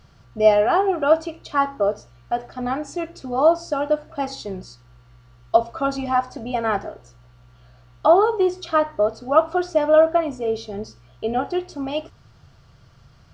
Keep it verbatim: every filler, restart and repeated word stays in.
There are erotic chatbots that can answer to all sorts of questions. Of course, you have to be an adult. All of these chatbots work for several organizations in order to make